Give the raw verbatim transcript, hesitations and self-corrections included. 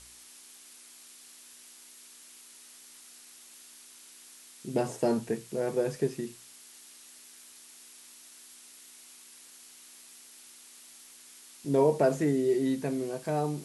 Bastante, la verdad es que sí. No, parce, y, y también acá